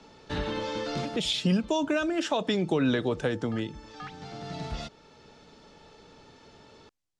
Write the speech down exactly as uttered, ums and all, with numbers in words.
শিল্পগ্রামে shopping করলে কোথায় তুমি?